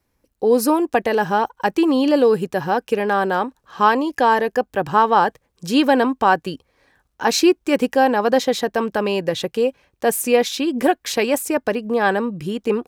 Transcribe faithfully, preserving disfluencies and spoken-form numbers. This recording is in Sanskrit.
ओज़ोन् पटलः अतिनीललोहितः किरणानां हानिकारकप्रभावात् जीवनं पाति, अशीत्यधिक नवदशशतं तमे दशके तस्य शीघ्रक्षयस्य परिज्ञानं भीतिम्